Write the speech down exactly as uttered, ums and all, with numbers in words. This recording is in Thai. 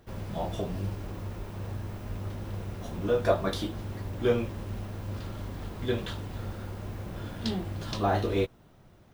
อ๋อผมผมเริ่มกลับมาคิดเรื่องเรื่องทำร้ายตัวเอง